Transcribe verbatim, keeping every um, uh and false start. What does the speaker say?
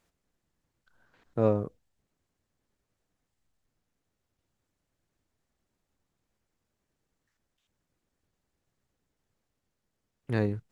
اه. ايوه.